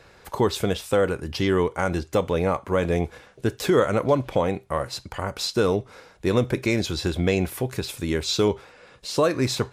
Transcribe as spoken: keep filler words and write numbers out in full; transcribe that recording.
Of course, finished third at the Giro and is doubling up, riding the Tour. And at one point, or perhaps still, the Olympic Games was his main focus for the year. So slightly surprised